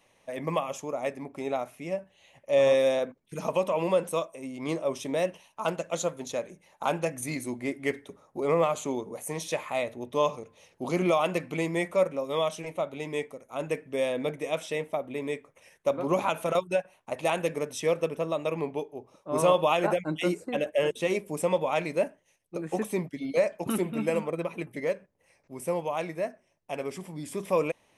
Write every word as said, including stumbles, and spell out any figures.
امام عاشور عادي ممكن يلعب فيها. اه. آه، في الهافات عموما سواء يمين او شمال، عندك اشرف بن شرقي، عندك زيزو جي- جبته، وامام عاشور وحسين الشحات وطاهر. وغير لو عندك بلاي ميكر، لو امام عاشور ينفع بلاي ميكر، عندك ب- مجدي قفشه ينفع بلاي ميكر. طب لا. روح على الفراوده هتلاقي عندك جراديشيار ده بيطلع النار من بقه. وسام اه ابو علي ده لا انت حقيقي، نسيت. انا انا شايف وسام ابو علي ده، نسيت. اقسم بالله اقسم بالله انا المره دي بحلف بجد. وسام ابو علي ده انا بشوفه بيشوط فاولات.